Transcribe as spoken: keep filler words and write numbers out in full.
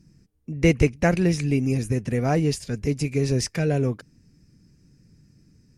Detectar les línies de treball estratègiques a escala local.